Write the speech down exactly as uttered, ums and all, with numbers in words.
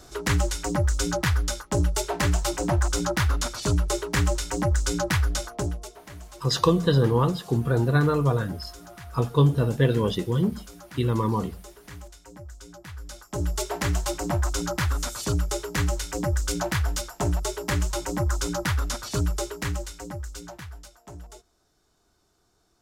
Els comptes anuals comprendran el balanç, el compte de pèrdues i guanys i la memòria.